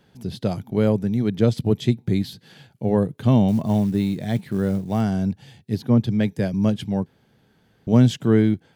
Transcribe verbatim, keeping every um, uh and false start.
the stock? Well, the new adjustable cheek piece or comb on the Acura line is going to make that much more. One screw